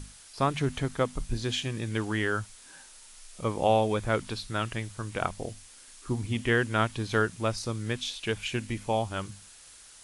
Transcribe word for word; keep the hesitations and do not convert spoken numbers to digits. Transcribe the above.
Sancho took up a position in the rear of all without dismounting from Dapple, whom he dared not desert lest some mischief should befall him.